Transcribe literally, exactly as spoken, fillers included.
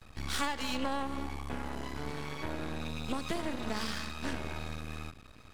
針も持てるんだ。